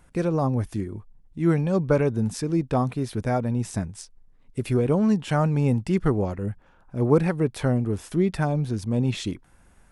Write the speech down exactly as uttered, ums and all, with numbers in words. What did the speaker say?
Get along with you. You are no better than silly donkeys without any sense. If you had only drowned me in deeper water, I would have returned with three times as many sheep."